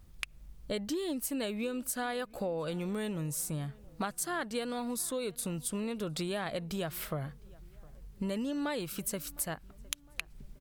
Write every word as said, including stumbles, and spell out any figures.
Edi enti na wiem taa ye ko enwumre no nsia. Mataade no ahosuo ye tuntum ne dodeye a edi afra. Nani ma ye fita fita.